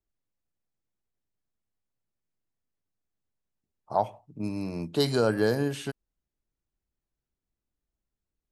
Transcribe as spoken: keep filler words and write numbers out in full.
好，嗯，这个人是